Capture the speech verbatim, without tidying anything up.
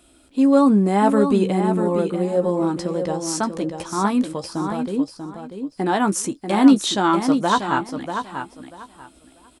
He will never be any more agreeable until he does something kind for somebody, and I don't see any chance of that happening.